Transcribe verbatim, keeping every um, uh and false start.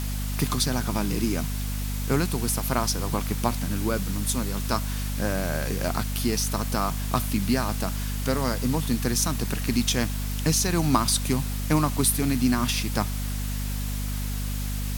che cos'è la cavalleria. E ho letto questa frase da qualche parte nel web, non so in realtà eh, a chi è stata affibbiata, però è molto interessante perché dice: essere un maschio è una questione di nascita.